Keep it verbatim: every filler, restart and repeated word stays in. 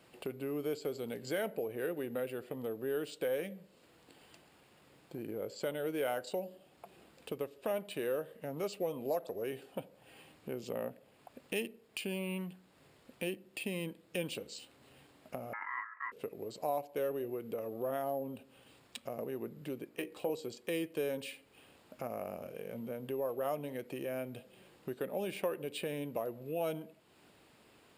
To do this as an example here, we measure from the rear stay, the uh, center of the axle, to the front here, and this one luckily is uh, eighteen, eighteen inches. Uh, if it was off there, we would uh, round, uh, we would do the eight, closest eighth inch, uh, and then do our rounding at the end. We can only shorten the chain by one